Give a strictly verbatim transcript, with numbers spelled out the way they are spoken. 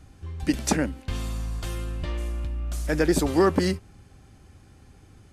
big term. And that is will be